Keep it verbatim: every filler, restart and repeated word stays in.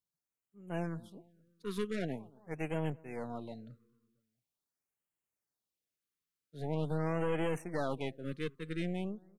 Bueno, sí, se supone, éticamente, digamos, hablando. Se supone que uno debería decir, ya, ok, cometí este crimen,